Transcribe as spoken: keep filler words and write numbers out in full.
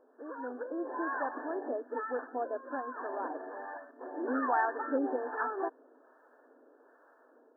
Evening issues the princess to wait for the prince to arrive. Meanwhile, the princess are